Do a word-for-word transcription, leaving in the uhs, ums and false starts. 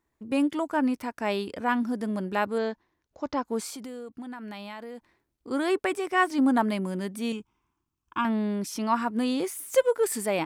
Bank लकारनि थाखाय रां होदोंमोनब्लाबो, खथाखौ सिदोब मोनामनाय आरो ओरैबायदि गाज्रि मोनामनाय मोनो दि आं सिङाव हाबनो इसेबो गोसो जाया।